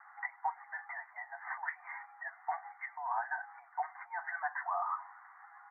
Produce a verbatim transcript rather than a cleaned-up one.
antibactérienne, fongicide, antitumorale et anti-inflammatoire.